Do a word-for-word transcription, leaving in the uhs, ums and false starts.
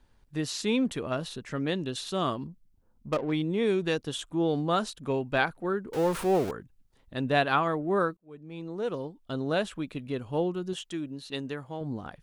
This seemed to us a tremendous sum, but we knew that the school must go backward or forward, and that our work would mean little unless we could get hold of the students in their home life.